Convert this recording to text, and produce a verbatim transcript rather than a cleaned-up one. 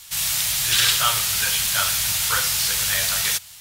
During this time of possession, kind of compress the second half, I guess.